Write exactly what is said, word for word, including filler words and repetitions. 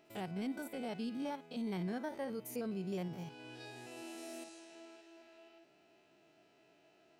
Fragmentos de la Biblia en la Nueva Traducción Viviente.